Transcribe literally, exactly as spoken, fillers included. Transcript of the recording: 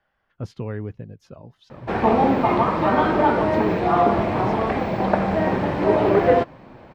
a story within itself. So